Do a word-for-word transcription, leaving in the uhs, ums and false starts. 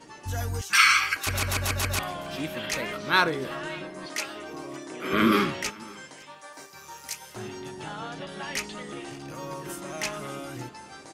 She finna take him out of here.